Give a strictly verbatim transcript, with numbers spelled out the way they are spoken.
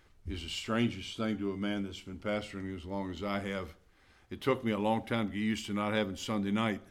is the strangest thing to a man that's been pastoring as long as I have. It took me a long time to get used to not having Sunday night.